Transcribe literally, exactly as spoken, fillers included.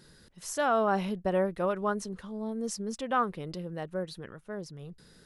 If so, I had better go at once and call on this Mister Donkin to whom the advertisement refers me.